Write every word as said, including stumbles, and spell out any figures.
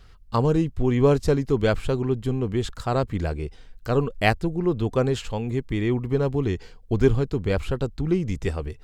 আমার এই পরিবার চালিত ব্যবসাগুলোর জন্য বেশ খারাপই লাগে, কারণ এতগুলো দোকানের সঙ্ঘে পেরে উঠবে না বলে ওদের হয়তো ব্যবসাটা তুলেই দিতে হবে।